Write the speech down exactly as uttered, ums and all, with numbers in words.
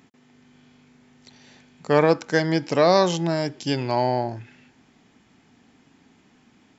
короткометражное кино